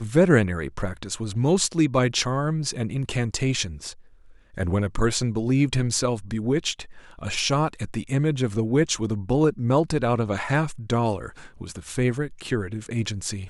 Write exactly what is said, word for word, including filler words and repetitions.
Veterinary practice was mostly by charms and incantations, and when a person believed himself bewitched, a shot at the image of the witch with a bullet melted out of a half dollar was the favorite curative agency.